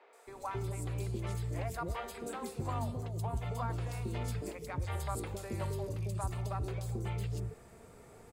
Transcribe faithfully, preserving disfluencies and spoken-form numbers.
Rega funk não, irmão, vamos com a gente. Rega funk, leão, conquista do batuque.